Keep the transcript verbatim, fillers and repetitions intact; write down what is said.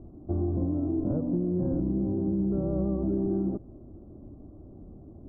At the end of